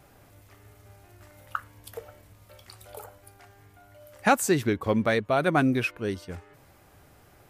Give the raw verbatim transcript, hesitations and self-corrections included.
Herzlich willkommen bei Bademann-Gespräche.